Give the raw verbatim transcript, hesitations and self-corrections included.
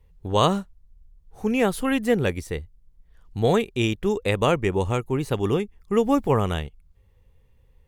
ৱাহ! শুনি আচৰিত যেন লাগিছে! মই এইটো এবাৰ ব্যৱহাৰ কৰি চাবলৈ ৰ'বই পৰা নাই।